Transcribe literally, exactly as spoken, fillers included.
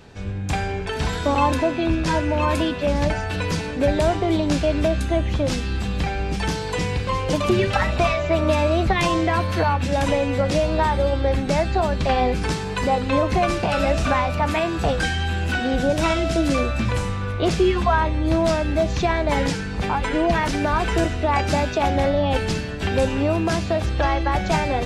For booking or more details, below to link in description. If you are facing any kind of problem in booking a room in this hotel, then you can tell us by commenting. We will help you. If you are new on this channel or you have not subscribed our channel yet, then you must subscribe our channel.